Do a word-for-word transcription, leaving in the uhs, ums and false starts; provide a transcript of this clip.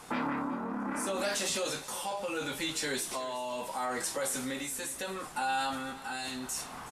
So that just shows a couple of the features of our Expressive MIDI system, um, and